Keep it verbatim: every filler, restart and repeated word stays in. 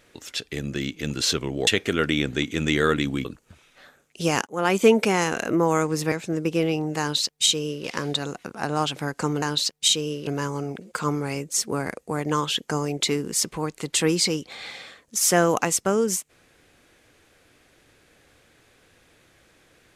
in the in the Civil War, particularly in the in the early weeks. Yeah, well, I think uh, Maura was aware from the beginning that she and a, a lot of her coming out, she and Maughan comrades were, were not going to support the treaty. So I suppose